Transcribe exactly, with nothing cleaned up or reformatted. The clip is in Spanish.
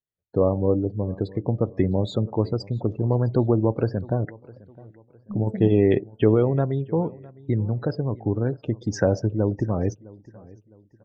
De todos modos, los momentos que compartimos son cosas que en cualquier momento vuelvo a presentar. Como que yo veo a un amigo y nunca se me ocurre que quizás es la última vez.